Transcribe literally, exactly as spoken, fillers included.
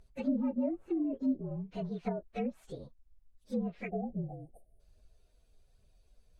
but he had no sooner eaten than he felt thirsty. He had forgotten that.